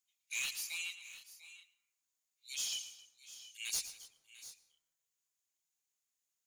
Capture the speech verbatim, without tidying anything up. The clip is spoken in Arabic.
عارفين مش نسب